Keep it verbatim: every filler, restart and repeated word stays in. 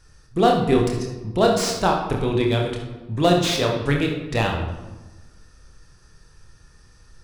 Blood built it. Blood stopped the building of it. Blood shall bring it down.